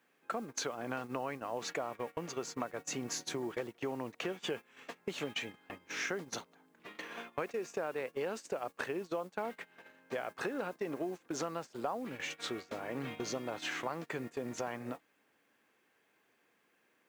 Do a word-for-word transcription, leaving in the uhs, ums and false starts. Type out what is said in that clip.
Willkommen zu einer neuen Ausgabe unseres Magazins zu Religion und Kirche. Ich wünsche Ihnen einen schönen Sonntag. Heute ist ja der erste Aprilsonntag. Der April hat den Ruf, besonders launisch zu sein, besonders schwankend in seinen